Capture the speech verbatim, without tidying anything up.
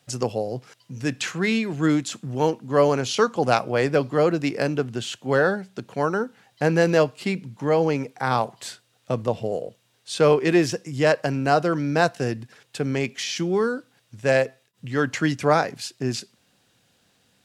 of the hole. The tree roots won't grow in a circle that way. They'll grow to the end of the square, the corner, and then they'll keep growing out of the hole. So it is yet another method to make sure that your tree thrives, is